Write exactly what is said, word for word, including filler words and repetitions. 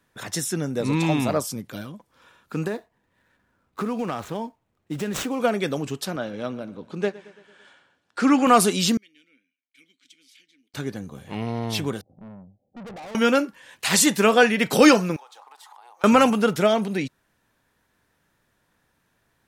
같이 쓰는 데서 음. 처음 살았으니까요. 근데 그러고 나서 이제는 시골 가는 게 너무 좋잖아요. 여행 가는 거. 근데 그러고 나서 이십몇 년을 결국 그 집에서 살지 못하게 된 거예요. 음. 시골에서. 음. 그러면은 다시 들어갈 일이 거의 없는 거죠. 웬만한 분들은 들어가는 분도 있...